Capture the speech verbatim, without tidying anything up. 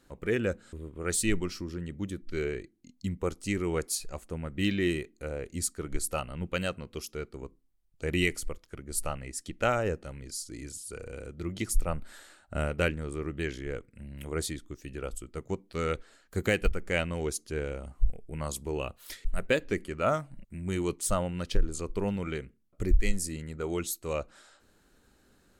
апреля Россия больше уже не будет импортировать автомобили из Кыргызстана. Ну, понятно то, что это вот реэкспорт Кыргызстана из Китая, там, из, из других стран дальнего зарубежья в Российскую Федерацию. Так вот, какая-то такая новость у нас была. Опять-таки, да, мы вот в самом начале затронули претензии и недовольство